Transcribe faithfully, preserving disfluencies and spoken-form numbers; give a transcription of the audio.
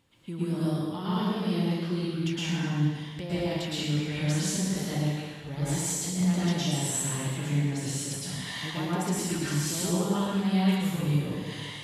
You will automatically return back to your parasympathetic rest and digest side of your nervous system. I want this to become so automatic for you